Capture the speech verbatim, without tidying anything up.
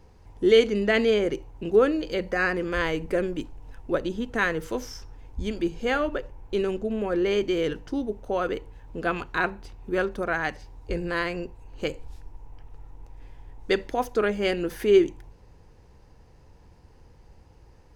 leydi daneeri ngonni e daani maayi Gambi waɗi hitaani fof yimɓe heewɓe ina ngummo leyɗeele tuubakooɓe ngam arde weltoraade e naange hee ɓe poftoro heen no feewi